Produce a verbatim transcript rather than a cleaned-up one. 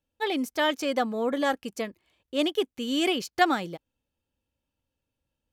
നിങ്ങൾ ഇൻസ്റ്റാൾ ചെയ്ത modular kitchen എനിക്ക് തീരെ ഇഷ്ടമായില്ല.